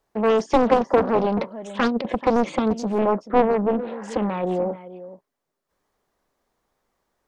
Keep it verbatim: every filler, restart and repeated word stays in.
were single coherent, scientifically sensible or provable scenario.